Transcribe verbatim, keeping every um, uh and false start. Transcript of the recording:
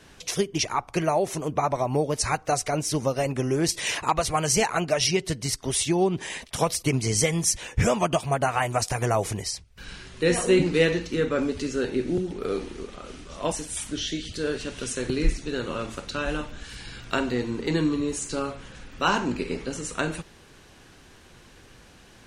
friedlich abgelaufen und Barbara Moritz hat das ganz souverän gelöst. Aber es war eine sehr engagierte Diskussion, trotz dem Dissens. Hören wir doch mal da rein, was da gelaufen ist. Deswegen werdet ihr bei, mit dieser E U-Aufsichtsgeschichte, ich habe das ja gelesen, ich bin in eurem Verteiler, an den Innenminister Baden gehen. Das ist einfach